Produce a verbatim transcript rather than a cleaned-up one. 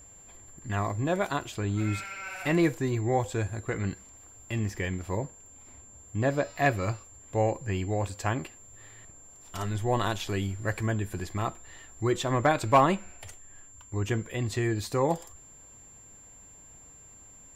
Now, I've never actually used any of the water equipment in this game before. Never ever bought the water tank. And there's one actually recommended for this map, which I'm about to buy. We'll jump into the store.